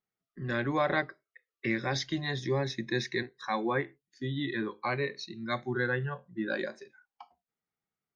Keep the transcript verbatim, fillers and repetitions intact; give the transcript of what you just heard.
Nauruarrak hegazkinez joan zitezkeen Hawaii, Fiji edo are Singapurreraino bidaiatzera.